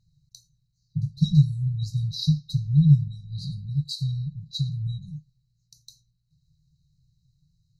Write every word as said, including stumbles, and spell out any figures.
Video is then sent to mailing list and next day or Channel Media.